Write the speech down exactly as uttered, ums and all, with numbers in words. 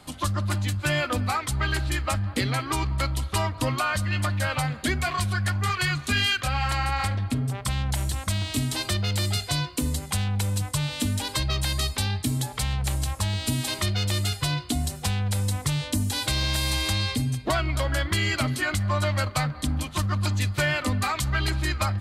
tus ojos hechiceros dan felicidad, en la luz de tus ojos lágrimas quedan, linda rosa que florecerá. Cuando me miras siento de verdad, tus ojos hechiceros dan felicidad.